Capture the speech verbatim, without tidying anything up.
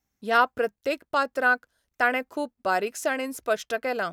ह्या प्रत्येक पात्रांक ताणें खूब बारीकसाणेन स्पश्ट केलां.